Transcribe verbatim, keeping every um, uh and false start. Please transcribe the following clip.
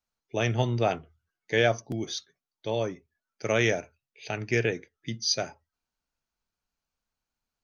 Blaenhonddan, Gaeaf Gwsg, Doi, Dreier, Llangurig, Pitsa.